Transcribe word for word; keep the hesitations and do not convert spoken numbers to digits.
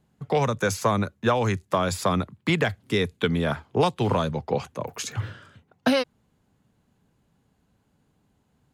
kohdatessaan ja ohittaessaan pidäkkeettömiä laturaivokohtauksia. Hei.